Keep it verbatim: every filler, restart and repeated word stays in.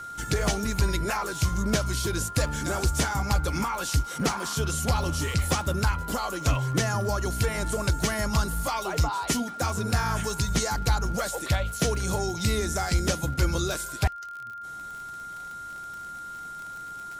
They don't even acknowledge you, you never should've stepped. Now it's time I demolish you. Mama should've swallowed you. Father not proud of you. Now all your fans on the gram unfollow you. two thousand nine was the year I got arrested. forty whole years I ain't never been molested.